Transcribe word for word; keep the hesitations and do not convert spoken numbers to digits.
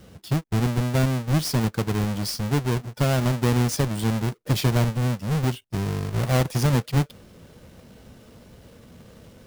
ki benim bundan bir sene kadar öncesinde böyle tamamen deneysel üzerinde eşelendiğim bir e, artizan ekmek